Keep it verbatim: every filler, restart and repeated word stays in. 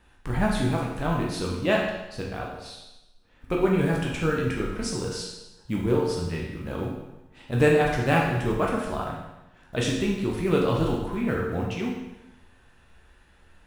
"Perhaps you haven't found it so yet," said Alice. "But when you have to turn into a chrysalis, you will someday, you know, and then after that into a butterfly, I should think you'll feel it a little queer, won't you?"